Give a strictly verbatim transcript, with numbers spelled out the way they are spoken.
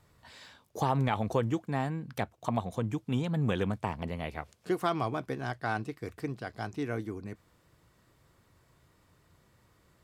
ความเหงาของคนยุคนั้นกับความเหงาของคนยุคนี้มันเหมือนหรือมันต่างกันยังไงครับคือความเหงามันเป็นอาการที่เกิดขึ้นจากการที่เราอยู่ใน